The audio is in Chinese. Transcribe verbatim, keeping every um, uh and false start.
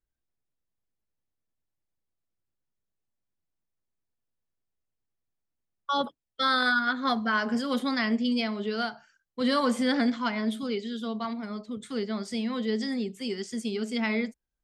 好吧，好吧。可是我说难听点，我觉得，我觉得我其实很讨厌处理，就是说帮朋友处处理这种事情，因为我觉得这是你自己的事情，尤其还是